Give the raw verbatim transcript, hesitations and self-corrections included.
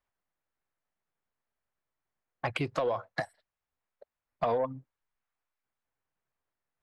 اكيد طبعا. هو